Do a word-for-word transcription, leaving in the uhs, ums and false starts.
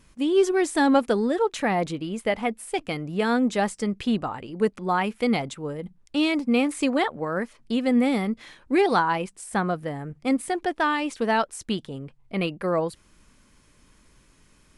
These were some of the little tragedies that had sickened young Justin Peabody with life in Edgewood, and Nancy Wentworth, even then, realized some of them and sympathized without speaking in a girl's